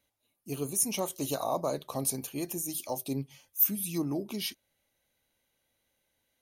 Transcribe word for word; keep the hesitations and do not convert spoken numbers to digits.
Ihre wissenschaftliche Arbeit konzentrierte sich auf den physiologisch